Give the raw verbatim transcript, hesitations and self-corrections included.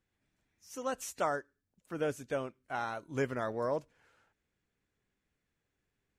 So let's start, for those that don't uh, live in our world.